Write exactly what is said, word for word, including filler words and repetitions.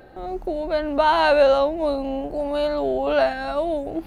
กูเป็นบ้าไปแล้วมึงกูไม่รู้แล้ว